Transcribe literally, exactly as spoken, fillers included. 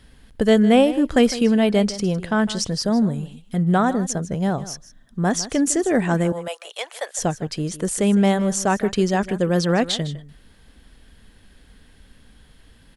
But then they who place human identity in consciousness only, and not in something else, must consider how they will make the infant Socrates the same man with Socrates after the resurrection.